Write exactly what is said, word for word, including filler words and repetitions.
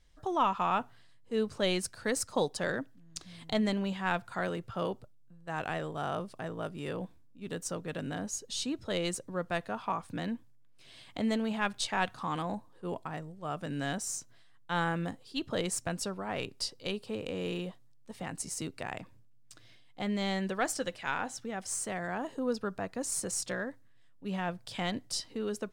Palaha, who plays Chris Coulter. Mm-hmm. And then we have Carly Pope, that I love. I love you. You did so good in this. She plays Rebecca Hoffman. And then we have Chad Connell, who I love in this. Um, he plays Spencer Wright, a k a the fancy suit guy. And then the rest of the cast, we have Sarah, who is Rebecca's sister. We have Kent, who is the